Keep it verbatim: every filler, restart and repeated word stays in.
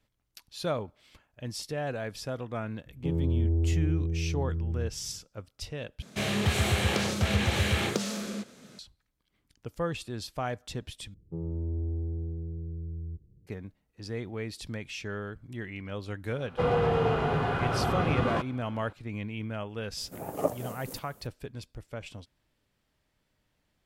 So instead, I've settled on giving you two short lists of tips. The first is five tips to is eight ways to make sure your emails are good. It's funny about email marketing and email lists. You know, I talk to fitness professionals